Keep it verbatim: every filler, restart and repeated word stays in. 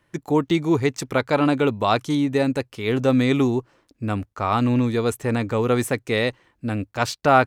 ಹತ್ತ್ ಕೋಟಿಗೂ ಹೆಚ್ಚ್ ಪ್ರಕರಣಗಳ್ ಬಾಕಿ ಇದೆ ಅಂತ ಕೇಳ್ದ ಮೇಲೂ ನಮ್ ಕಾನೂನು ವ್ಯವಸ್ಥೆನ ಗೌರವಿಸಕ್ಕೆ ನಂಗ್ ಕಷ್ಟ ಆಗ್ತಿದೆ.